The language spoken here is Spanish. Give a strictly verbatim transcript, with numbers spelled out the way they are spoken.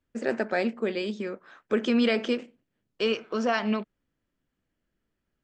nuestra etapa del colegio, porque mira que, eh, o sea, no